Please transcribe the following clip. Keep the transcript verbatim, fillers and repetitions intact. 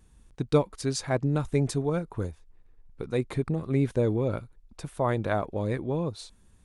The doctors had nothing to work with, but they could not leave their work to find out why it was.